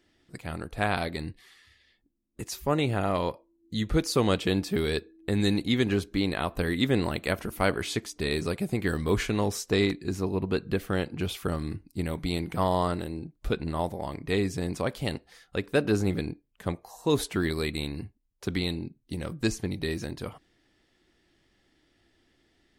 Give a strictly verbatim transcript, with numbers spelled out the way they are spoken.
the counter tag. And it's funny how you put so much into it, and then even just being out there, even like after five or six days, like I think your emotional state is a little bit different just from, you know, being gone and putting all the long days in. So I can't, like, that doesn't even come close to relating to being, you know, this many days into